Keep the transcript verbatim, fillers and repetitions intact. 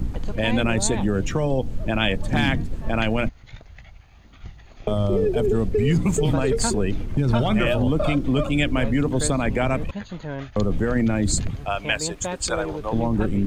It's okay, and then I said, you're a troll, and I attacked, and I went... Uh, after a beautiful night's sleep, yes, wonderful. And looking looking at my beautiful son, I got up and wrote a very nice uh, message that said I will no longer